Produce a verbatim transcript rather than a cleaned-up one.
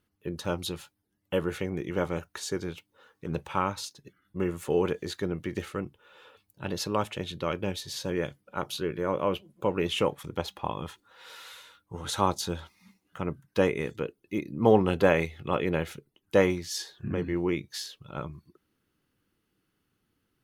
in terms of everything that you've ever considered in the past. Moving forward, it's going to be different, and it's a life-changing diagnosis. So yeah, absolutely. I, I was probably in shock for the best part of, oh, it's hard to kind of date it, but it, more than a day, like, you know, for days, mm. maybe weeks. Um,